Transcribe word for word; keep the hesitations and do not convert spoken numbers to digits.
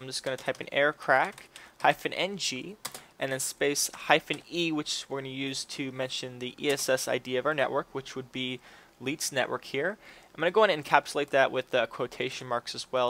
I'm just going to type in aircrack hyphen N G and then space hyphen E, which we're going to use to mention the E S S I D of our network, which would be Leets network here. I'm going to go ahead and encapsulate that with uh, quotation marks as well.